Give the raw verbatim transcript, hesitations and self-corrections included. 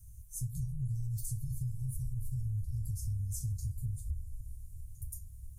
Sie glauben gar nicht, zu wie vielen Auffahrunfällen mit Einkaufswagen es hier im Tag kommt.